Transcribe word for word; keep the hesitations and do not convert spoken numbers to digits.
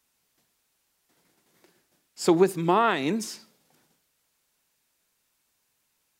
So with minds,